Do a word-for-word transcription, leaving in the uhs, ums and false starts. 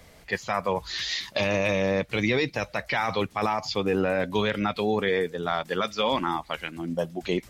che è stato eh, praticamente attaccato il palazzo del governatore della, della zona, facendo un bel buchetto